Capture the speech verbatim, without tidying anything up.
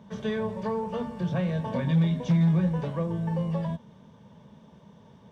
Still throws up his hand when he meets you in the road.